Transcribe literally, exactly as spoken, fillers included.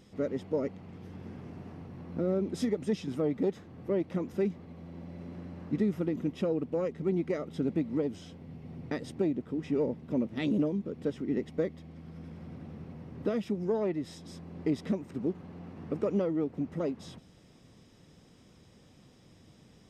about this bike. Um, the sit-up position is very good, very comfy. You do feel in control of the bike. When you get up to the big revs at speed, of course, you're kind of hanging on, but that's what you'd expect. The actual ride is is comfortable. I've got no real complaints.